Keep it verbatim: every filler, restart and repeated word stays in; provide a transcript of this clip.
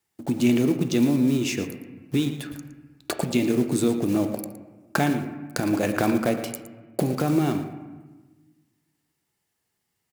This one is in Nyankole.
Okugyenda orikugyeema omu maisho baitu tikugyenda orikuza oku n'oku. Kanu kamugarukamu kati konka maama